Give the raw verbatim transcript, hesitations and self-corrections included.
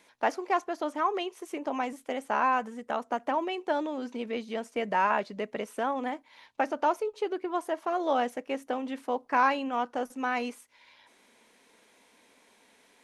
faz com que as pessoas realmente se sintam mais estressadas e tal. Está até aumentando os níveis de ansiedade, depressão, né? Faz total sentido o que você falou, essa questão de focar em notas mais